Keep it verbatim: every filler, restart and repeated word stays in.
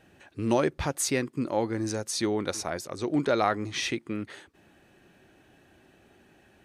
Neupatientenorganisation, das heißt also Unterlagen schicken,